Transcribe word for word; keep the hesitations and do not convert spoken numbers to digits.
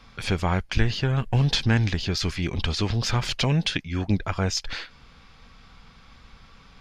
für weibliche und männliche sowie Untersuchungshaft und Jugendarrest.